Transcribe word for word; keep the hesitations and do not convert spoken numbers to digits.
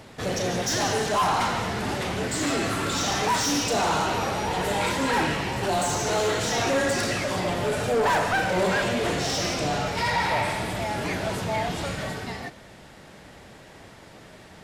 But then a shadow dog. Number two, shadow sheepdog. And then three, the Australian Shepherd. And number four, the Old English Sheepdog.